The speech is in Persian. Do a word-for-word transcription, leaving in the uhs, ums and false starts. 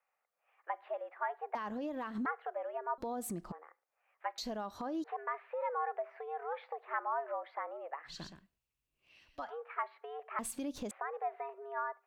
و کلیدهایی که درهای رحمت رو به روی ما باز میکنن و چراغهایی که مسیر ما رو به سوی رشد و کمال روشنی میبخشن. با این تشبیه تصویر کسانی به ذهن میاد